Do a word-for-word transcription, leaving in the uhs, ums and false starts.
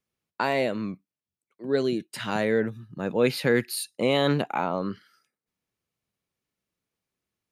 I am really tired. My voice hurts, and um